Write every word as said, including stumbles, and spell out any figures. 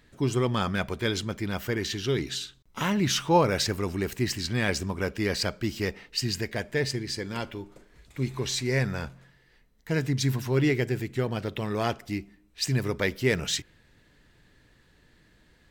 Ρώμα με αποτέλεσμα την αφαίρεση ζωής. Άλλης χώρας ευρωβουλευτής της Νέας Δημοκρατίας απήχε στις δεκατέσσερις Σενάτου του είκοσι ένα κατά την ψηφοφορία για τα δικαιώματα των ΛΟΑΤΚΙ στην Ευρωπαϊκή Ένωση.